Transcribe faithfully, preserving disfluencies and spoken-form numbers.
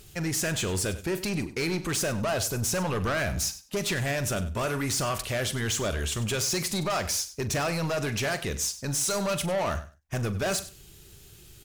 and essentials at fifty to eighty percent less than similar brands. Get your hands on buttery soft cashmere sweaters from just sixty bucks, Italian leather jackets, and so much more. And the best